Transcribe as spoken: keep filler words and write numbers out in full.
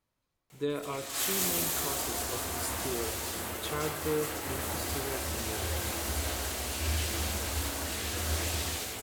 There are three main causes of hysteria: childbirth and hysterectomy.